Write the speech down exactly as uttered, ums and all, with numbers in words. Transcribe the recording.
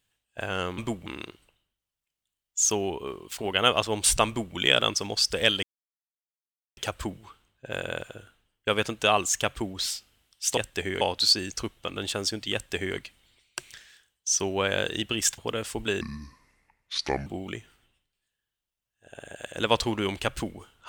eh, bon. Så frågan är alltså om Stambouli är den som måste, eller Capoue. Eh, jag vet inte alls Capous jättehög status i truppen. Den känns ju inte jättehög. Så eh, i brist på det får bli Stambouli. Eh, eller vad tror du om Capoue?